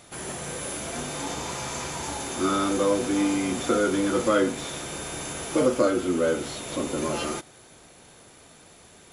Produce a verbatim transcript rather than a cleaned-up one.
And I'll be turning at about, about a thousand revs, something like that.